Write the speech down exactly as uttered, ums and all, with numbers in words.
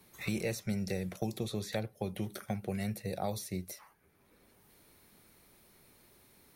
Wie es mit der Bruttosozialprodukt-Komponente aussieht.